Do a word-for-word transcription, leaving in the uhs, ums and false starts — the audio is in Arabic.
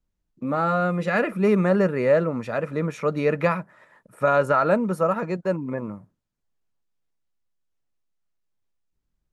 ما مش عارف ليه مال الريال، ومش عارف ليه مش راضي يرجع. فزعلان بصراحة جدا منه.